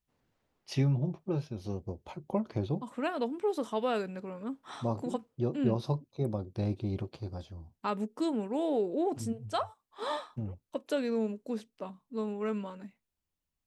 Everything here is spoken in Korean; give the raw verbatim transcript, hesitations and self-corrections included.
지금 홈플러스에서도 팔걸 아, 계속? 그래? 나 홈플러스 가봐야겠네, 그러면. 막 그거, 갑- 여, 응. 여섯 개, 막 네 개 이렇게 해가지고. 아, 묶음으로? 오, 진짜? 음, 음. 갑자기 너무 먹고 싶다. 너무 오랜만에.